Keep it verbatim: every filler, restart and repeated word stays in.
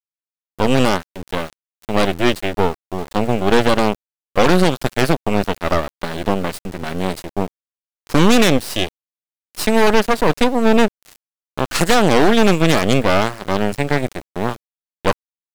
너무나 진짜 주말이 늘 즐거웠고 전국 노래자랑 어려서부터 계속 보면서 자라왔다 이런 말씀들 많이 하시고 국민 엠씨 칭호를 사실 어떻게 보면은 가장 어울리는 분이 아닌가라는 생각이 들고요.